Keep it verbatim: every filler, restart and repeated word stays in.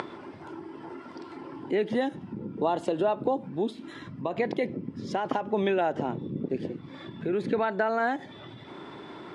एक ये वार सेल जो आपको बूस्ट बकेट के साथ आपको मिल रहा था, देखिए। फिर उसके बाद डालना है